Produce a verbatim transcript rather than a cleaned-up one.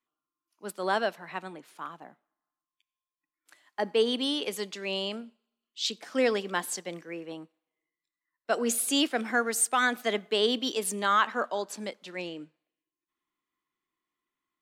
was the love of her heavenly Father. A baby is a dream. She clearly must have been grieving. But we see from her response that a baby is not her ultimate dream.